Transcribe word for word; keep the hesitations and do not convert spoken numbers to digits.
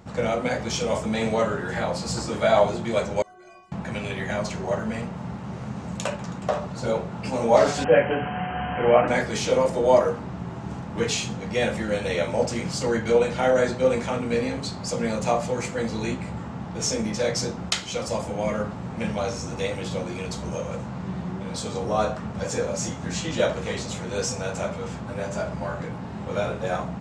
It's going to automatically shut off the main water at your house. This is the valve. This would be like the water valve coming into your house, your water main. So when water's detected, it will automatically shut off the water, which, again, if you're in a, a multi-story building, high-rise building, condominiums, somebody on the top floor springs a leak, this thing detects it, shuts off the water, minimizes the damage to all the units below it. And so there's a lot, I'd say, I see, there's huge applications for this and that type of, and that type of market, without a doubt.